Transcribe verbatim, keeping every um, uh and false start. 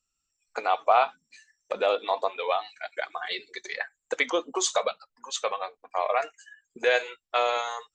kenapa padahal nonton doang nggak main gitu ya. Tapi gue gue suka banget gue suka banget Valorant dan uh,